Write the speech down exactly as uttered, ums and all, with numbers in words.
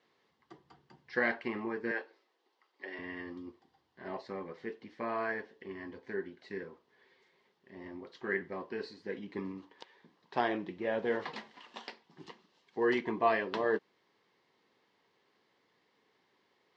track came with it, and I also have a fifty-five and a thirty-two. And what's great about this is that you can tie them together, or you can buy a large